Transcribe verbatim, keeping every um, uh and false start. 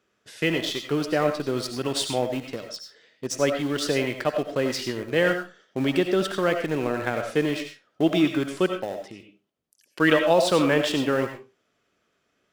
finish, it goes down to those little small details. It's like you were saying, a couple plays here and there. When we get those corrected and learn how to finish, we'll be a good football team. Brita also mentioned during